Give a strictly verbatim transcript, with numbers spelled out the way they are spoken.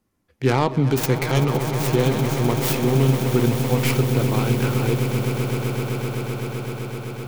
Wir haben bisher keine offiziellen Informationen über den Fortschritt der Wahlen erhalten.